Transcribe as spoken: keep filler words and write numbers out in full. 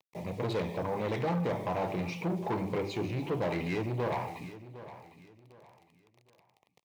Ne presentano un elegante apparato in stucco impreziosito da rilievi dorati.